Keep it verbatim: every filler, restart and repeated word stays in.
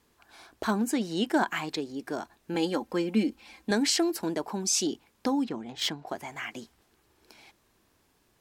棚子一个挨着一个，没有规律，能生存的空隙都有人生活在那里。